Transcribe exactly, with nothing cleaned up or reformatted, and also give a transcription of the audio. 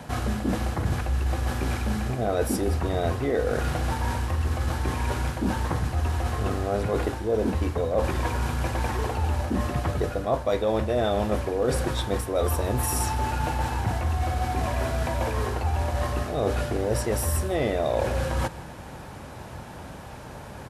Now let's see what's beyond here. And might as well get the other people up. Get them up by going down, of course, which makes a lot of sense. Okay, I see a snail.